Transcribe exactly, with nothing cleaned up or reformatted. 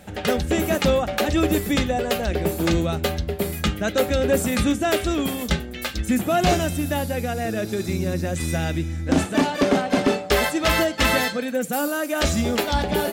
Não fica à toa, rádio de pilha lá na Gamboa. Tá tocando esse Zuza Azul, se espalhou na cidade, a galera todinha já sabe dançar. E se você quiser, pode dançar lagadinho.